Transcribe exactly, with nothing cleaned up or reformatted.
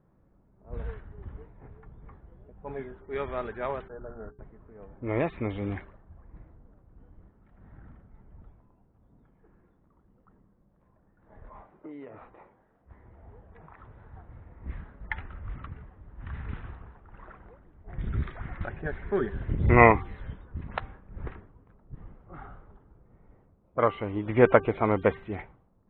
Ale jak pomysł jest chujowy, ale działa, to jednak nie jest taki chujowy. No jasne, że nie. I jest. Taki jak twój. No. Proszę, i dwie takie same bestie.